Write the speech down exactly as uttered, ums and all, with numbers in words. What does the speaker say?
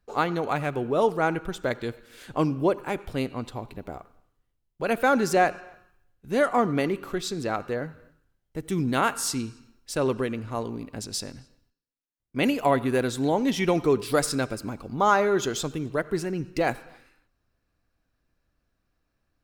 I know I have a well-rounded perspective on what I plan on talking about. What I found is that there are many Christians out there that do not see celebrating Halloween as a sin. Many argue that as long as you don't go dressing up as Michael Myers or something representing death,